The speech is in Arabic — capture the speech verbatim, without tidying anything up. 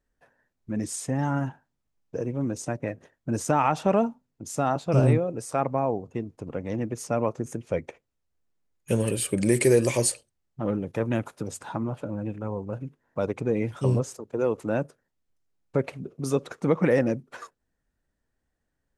من الساعة تقريبا من الساعة كام؟ من الساعة عشرة، من الساعة عشرة امم. أيوة للساعة أربعة وتلت، راجعين البيت الساعة أربعة وتلت الفجر. يا نهار اسود، ليه كده؟ إيه اللي حصل؟ أقول لك يا ابني، أنا كنت بستحمى في أمان الله والله. بعد كده إيه، امم. خلصت وكده وطلعت. فاكر بالظبط كنت باكل عنب.